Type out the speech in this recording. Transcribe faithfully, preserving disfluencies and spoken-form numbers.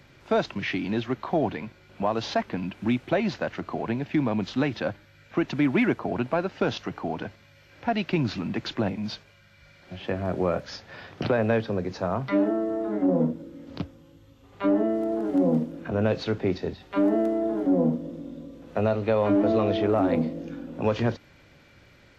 First machine is recording, while the second replays that recording a few moments later for it to be re-recorded by the first recorder. Paddy Kingsland explains. I'll show you how it works. You play a note on the guitar, and the notes are repeated. And that'll go on for as long as you like. And what you have to